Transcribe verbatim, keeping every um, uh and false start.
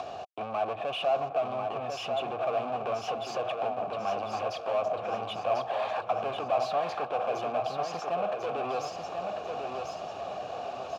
em malha fechada, então muito nesse sentido eu falei em mudança de sete pontos, mais uma resposta diferente. Então, as perturbações que eu estou fazendo aqui no sistema que poderia